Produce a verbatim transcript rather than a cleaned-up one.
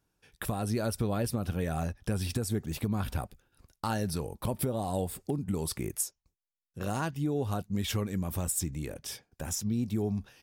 Quasi als Beweismaterial, dass ich das wirklich gemacht habe. Also, Kopfhörer auf und los geht's. Radio hat mich schon immer fasziniert. Das Medium,